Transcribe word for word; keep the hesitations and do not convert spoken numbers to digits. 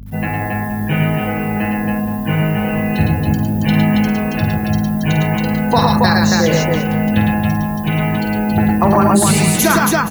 Fuck that shit. I wanna see you drop.